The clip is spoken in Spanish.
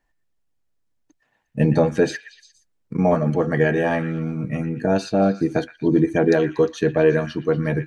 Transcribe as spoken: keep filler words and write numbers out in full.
Entonces, bueno, pues me quedaría en, en casa, quizás utilizaría el coche para ir a un supermercado